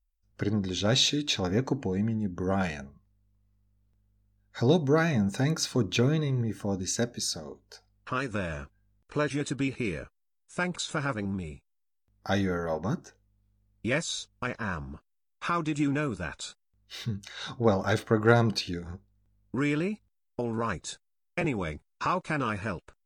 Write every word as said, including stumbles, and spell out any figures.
принадлежащее человеку по имени Brian. Hello, Brian. Thanks for joining me for this episode. Hi there. Pleasure to be here. Thanks for having me. Are you a robot? Yes, I am. How did you know that? Well, I've programmed you. Really? All right. Anyway, how can I help?